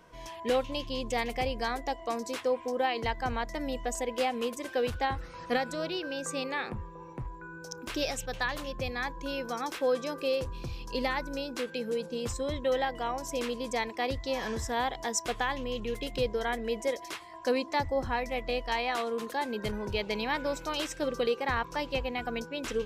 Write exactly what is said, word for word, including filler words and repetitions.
लौटने की जानकारी गांव तक पहुंची तो पूरा इलाका मातम में पसर गया। मेजर कविता राजौरी में सेना के अस्पताल में तैनात थी, वहां फौजियों के इलाज में जुटी हुई थी। सूजडोला गांव से मिली जानकारी के अनुसार अस्पताल में ड्यूटी के दौरान मेजर कविता को हार्ट अटैक आया और उनका निधन हो गया। धन्यवाद दोस्तों, इस खबर को लेकर आपका क्या कहना कमेंट में जरूर